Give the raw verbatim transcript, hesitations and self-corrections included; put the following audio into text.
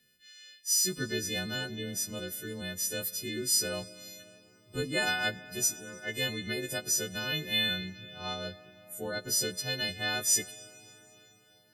super busy on that and doing some other freelance stuff too, so, but yeah, I just, again, we've made it to episode nine, and uh, for episode ten, I have sec